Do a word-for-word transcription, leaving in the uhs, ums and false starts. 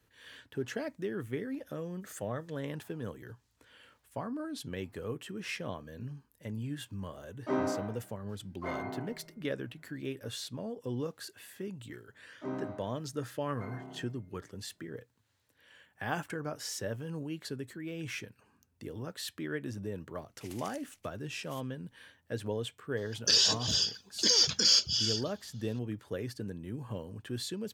To attract their very own farmland familiar, farmers may go to a shaman and use mud and some of the farmer's blood to mix together to create a small Uruks figure that bonds the farmer to the woodland spirit. After about seven weeks of the creation, the Uruks spirit is then brought to life by the shaman, as well as prayers and other offerings. The Uruks then will be placed in the new home to assume its